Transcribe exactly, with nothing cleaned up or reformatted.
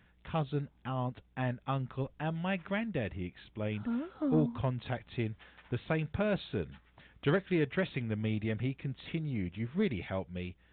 cousin, aunt and uncle and my granddad, he explained, oh. all contacting the same person. Directly addressing the medium, he continued, "You've really helped me.